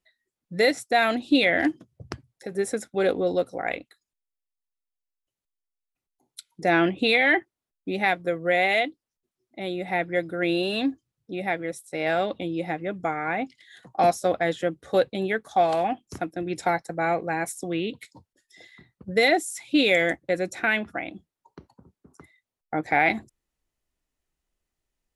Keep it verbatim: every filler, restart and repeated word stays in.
this down here, because this is what it will look like. Down here, you have the red and you have your green, you have your sell and you have your buy. Also as your put and your call, something we talked about last week. This here is a time frame, okay?